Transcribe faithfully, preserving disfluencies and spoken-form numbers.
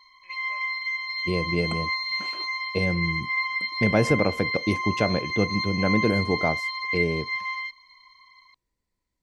Bien, bien, bien. Em, Me parece perfecto. Y escúchame, tu, tu entrenamiento lo enfocás. eh,